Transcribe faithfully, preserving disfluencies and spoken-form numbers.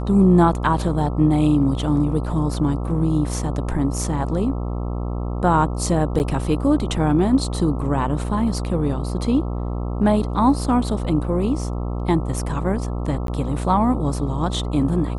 "Do not utter that name, which only recalls my grief," said the prince sadly. But uh, Becafico, determined to gratify his curiosity, made all sorts of inquiries and discovered that Gilliflower was lodged in the next